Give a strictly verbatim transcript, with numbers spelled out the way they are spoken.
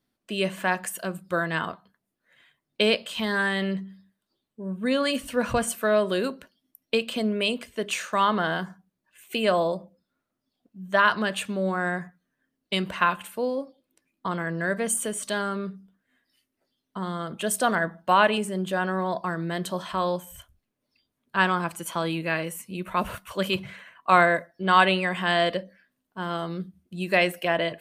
the effects of burnout. It can really throw us for a loop. It can make the trauma feel that much more impactful on our nervous system, um, just on our bodies in general, our mental health. I don't have to tell you guys. You probably are nodding your head. Um, you guys get it